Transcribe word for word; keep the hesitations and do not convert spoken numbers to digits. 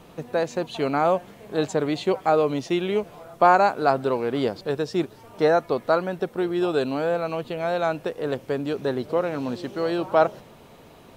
Está excepcionado el servicio a domicilio para las droguerías, es decir, queda totalmente prohibido de nueve de la noche en adelante el expendio de licor en el municipio de Valledupar.